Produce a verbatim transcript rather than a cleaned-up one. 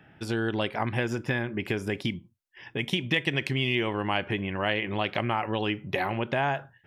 are like I'm hesitant because they keep they keep dicking the community over, in my opinion, right? And like I'm not really down with that.